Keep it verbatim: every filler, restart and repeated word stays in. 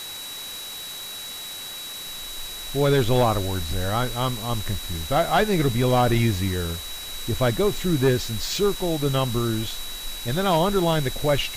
Boy, there's a lot of words there. I, I'm, I'm confused. I, I think it'll be a lot easier if I go through this and circle the numbers, and then I'll underline the question